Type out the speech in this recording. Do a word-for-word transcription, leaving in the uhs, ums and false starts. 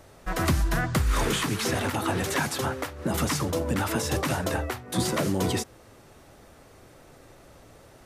خوش میگذره بغلت حتما، نفسم به نفست بنده تو سرمایه